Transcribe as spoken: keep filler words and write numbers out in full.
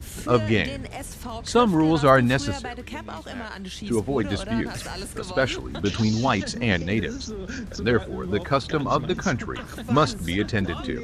of game. Some rules are necessary to avoid disputes, especially between whites and natives, and therefore the custom of the country must be attended to.